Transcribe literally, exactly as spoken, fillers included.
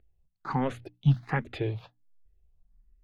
cost-effective